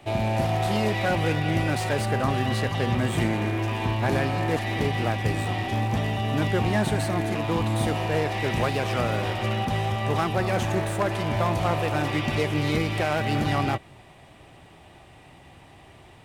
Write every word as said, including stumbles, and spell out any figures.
qui est parvenu, ne serait-ce que dans une certaine mesure, à la liberté de la raison, ne peut rien se sentir d'autre sur terre que voyageur, pour un voyage toutefois qui ne tend pas vers un but dernier, car il n'y en a pas.